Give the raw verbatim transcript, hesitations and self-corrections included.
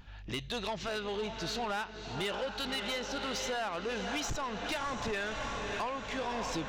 Les deux grands favorites sont là, mais retenez bien ce dossard, le huit cent quarante et un, en l'occurrence